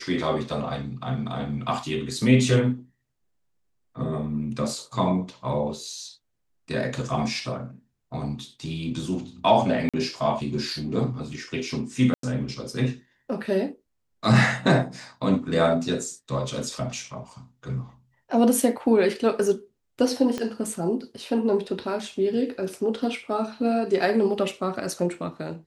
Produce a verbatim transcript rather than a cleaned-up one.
Später habe ich dann ein, ein, ein achtjähriges Mädchen. Ähm, das kommt aus der Ecke Rammstein. Und die besucht auch eine englischsprachige Schule. Also die spricht schon viel besser Englisch als ich. Okay. Und lernt jetzt Deutsch als Fremdsprache. Genau. Aber das ist ja cool. Ich glaube, also das finde ich interessant. Ich finde nämlich total schwierig, als Muttersprachler die eigene Muttersprache als Fremdsprache